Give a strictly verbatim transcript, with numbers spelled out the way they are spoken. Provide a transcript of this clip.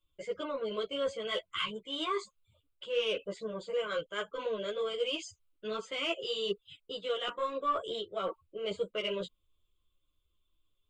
Eso es como muy motivacional. Hay días que pues uno se levanta como una nube gris, no sé, y, y yo la pongo y wow, me super